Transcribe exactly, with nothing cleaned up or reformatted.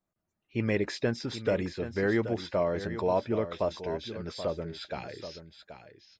He made extensive studies of variable stars and globular clusters in the southern skies.